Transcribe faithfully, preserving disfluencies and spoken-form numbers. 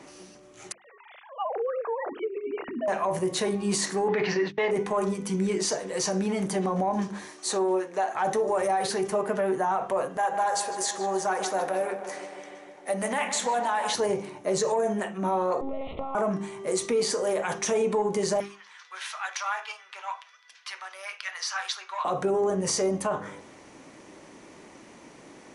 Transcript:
Of the Chinese scroll, because it's very poignant to me. It's it's a meaning to my mum, so that I don't want to actually talk about that, but that that's what the scroll is actually about. And the next one actually is on my arm. It's basically a tribal design with a dragon going up to my neck, and it's actually got a bull in the centre.